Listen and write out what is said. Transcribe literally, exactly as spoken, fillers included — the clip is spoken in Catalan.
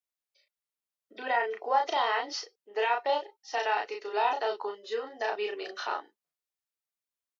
Durant quatre anys, Draper serà titular del conjunt de Birmingham.